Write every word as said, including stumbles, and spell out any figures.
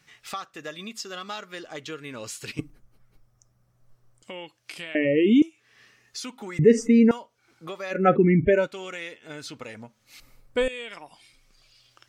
fatte dall'inizio della Marvel ai giorni nostri. Ok. Su cui Destino governa come imperatore eh, supremo. Però